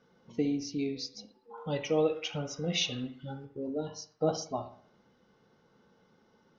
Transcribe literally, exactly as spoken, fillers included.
These used hydraulic transmission and were less bus-like.